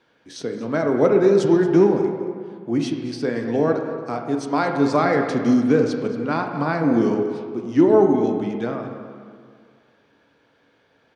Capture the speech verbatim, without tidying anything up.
You say, no matter what it is we're doing, we should be saying, Lord, uh, it's my desire to do this, but not my will, but your will be done.